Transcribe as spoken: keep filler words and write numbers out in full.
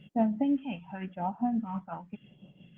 上星期去咗香港手機